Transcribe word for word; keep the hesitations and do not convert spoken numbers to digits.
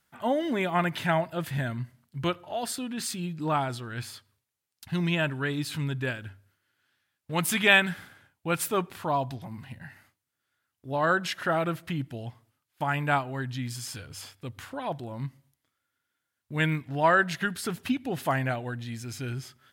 only on account of him, but also to see Lazarus, whom he had raised from the dead. Once again, what's the problem here? Large crowd of people find out where Jesus is. The problem, when large groups of people find out where Jesus is,